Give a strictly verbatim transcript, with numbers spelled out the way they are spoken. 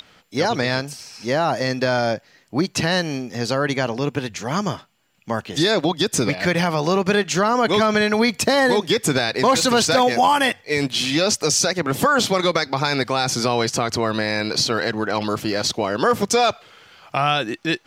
Yeah, man. Minutes. Yeah, and uh, week ten has already got a little bit of drama, Marcus. Yeah, we'll get to that. We could have a little bit of drama we'll, coming in week ten. We'll get to that. In Most of us second. don't want it. In just a second. But first, I want to go back behind the glass as always, talk to our man, Sir Edward L. Murphy, Esquire. Murph, what's up? Uh, it,